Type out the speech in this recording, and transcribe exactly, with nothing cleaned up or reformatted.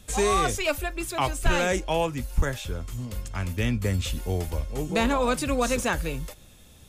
Oh, so you flip the switch to side. Apply all the pressure, hmm. and then bend she over. Oh, bend her over to do what exactly?